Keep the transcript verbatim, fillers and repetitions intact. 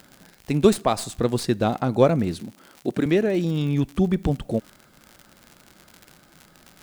Tem dois passos para você dar agora mesmo. O primeiro é em youtube ponto com.